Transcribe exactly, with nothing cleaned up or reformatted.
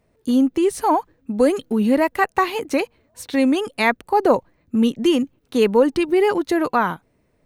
ᱤᱧ ᱛᱤᱥᱦᱚᱸ ᱵᱟᱹᱧ ᱩᱭᱦᱟᱹᱨ ᱟᱠᱟᱫ ᱛᱟᱦᱮᱸᱜ ᱡᱮ ᱥᱴᱨᱤᱢᱤᱝ ᱮᱯ ᱠᱚᱫᱚ ᱢᱤᱫ ᱫᱤᱱ ᱠᱮᱵᱚᱞ ᱴᱤᱵᱷᱤ ᱨᱮ ᱩᱪᱟᱹᱲᱚᱜᱼᱟ ᱾